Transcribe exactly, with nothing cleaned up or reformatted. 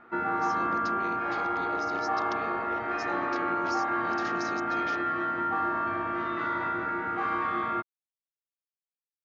Salvatore can be accessed via Salvatore's metro station.